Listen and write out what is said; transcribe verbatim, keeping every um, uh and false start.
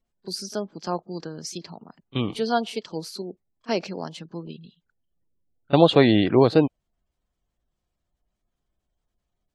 不是政府照顾的系统嘛，嗯，就算去投诉，他也可以完全不理你。那么，所以如果是